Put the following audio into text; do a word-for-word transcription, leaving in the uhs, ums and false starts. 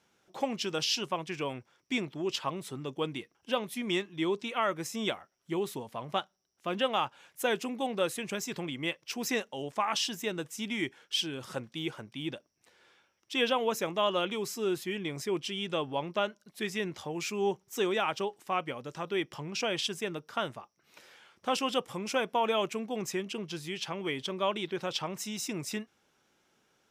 控制的释放这种病毒长存的观点，让居民留第二个心眼儿，有所防范。反正啊，在中共的宣传系统里面，出现偶发事件的几率是很低很低的。这也让我想到了六四学运领袖之一的王丹最近投书自由亚洲发表的他对彭帅事件的看法。他说，这彭帅爆料中共前政治局常委张高丽对他长期性侵，